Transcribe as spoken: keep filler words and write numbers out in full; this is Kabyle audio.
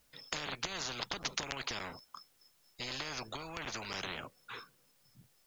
Argaz lqedd tṛuka, yella deg wawal d umerri.